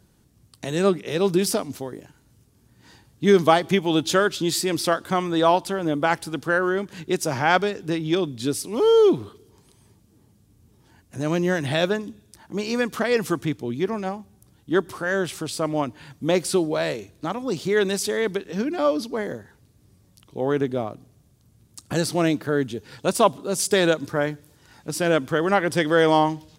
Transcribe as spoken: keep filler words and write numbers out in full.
And it'll it'll do something for you. You invite people to church and you see them start coming to the altar and then back to the prayer room. It's a habit that you'll just, woo. And then when you're in heaven, I mean, even praying for people, you don't know. Your prayers for someone makes a way, not only here in this area, but who knows where. Glory to God. I just want to encourage you. Let's all let's stand up and pray. Let's stand up and pray. We're not going to take very long.